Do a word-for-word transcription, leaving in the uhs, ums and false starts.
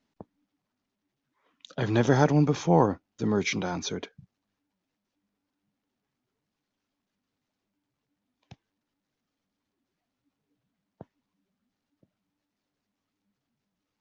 "I've never had one before," the merchant answered.